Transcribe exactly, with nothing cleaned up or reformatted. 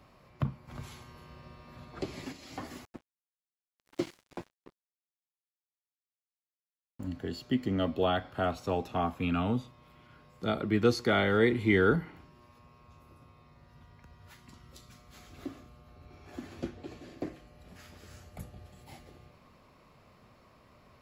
Okay, speaking of black pastel Toffinos, that would be this guy right here.